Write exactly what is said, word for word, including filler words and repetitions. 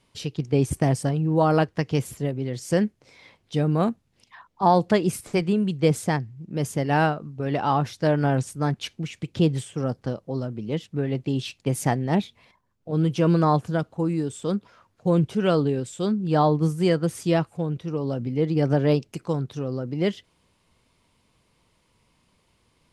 şekilde istersen yuvarlak da kestirebilirsin camı. Alta istediğin bir desen. Mesela böyle ağaçların arasından çıkmış bir kedi suratı olabilir. Böyle değişik desenler. Onu camın altına koyuyorsun. Kontür alıyorsun. Yaldızlı ya da siyah kontür olabilir ya da renkli kontür olabilir.